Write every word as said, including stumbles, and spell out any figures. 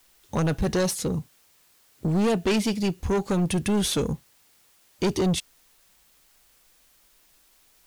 on a pedestal. We are basically programmed to do so. It ensures